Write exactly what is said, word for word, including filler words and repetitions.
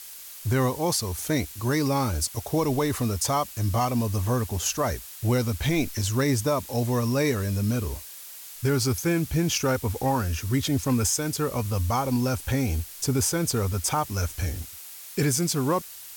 There are also faint gray lines a quarter away from the top and bottom of the vertical stripe, where the paint is raised up over a layer in the middle. There's a thin pinstripe of orange reaching from the center of the bottom left pane to the center of the top left pane. It is interrupted